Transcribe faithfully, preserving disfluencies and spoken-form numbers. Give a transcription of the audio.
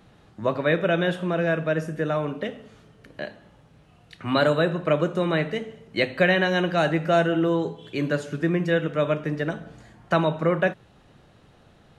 ఒకవైపు రమేష్ కుమార్ గారి పరిస్థితి ఇలా ఉంటే, మరోవైపు ప్రభుత్వం అయితే ఎక్కడైనా కనుక అధికారులు ఇంత శృతి మించినట్లు ప్రవర్తించినా తమ ప్రోటెక్ట్